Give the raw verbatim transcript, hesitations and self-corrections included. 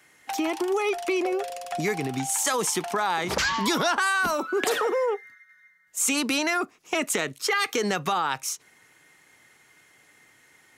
Can't wait, Binoo. You're gonna be so surprised. See, Binoo? It's a Jack in the Box.